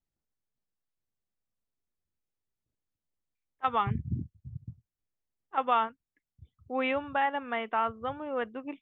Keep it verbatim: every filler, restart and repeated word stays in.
طبعا. طبعا. ويوم بقى لما يتعظموا يودوك